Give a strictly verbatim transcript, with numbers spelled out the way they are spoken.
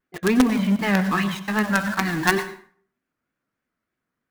ja võimuesindajad vahistavad nad ka nädal.